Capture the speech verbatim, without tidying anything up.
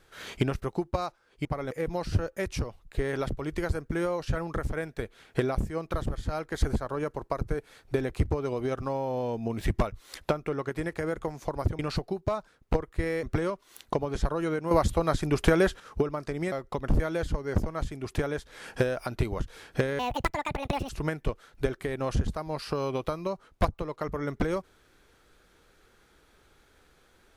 Y nos preocupa y para hemos hecho que las políticas de empleo sean un referente en la acción transversal que se desarrolla por parte del equipo de gobierno municipal, tanto en lo que tiene que ver con formación y nos ocupa porque empleo como desarrollo de nuevas zonas industriales o el mantenimiento de comerciales o de zonas industriales eh, antiguas. Eh, el Pacto Local por el Empleo es el instrumento del que nos estamos uh, dotando, Pacto Local por el Empleo.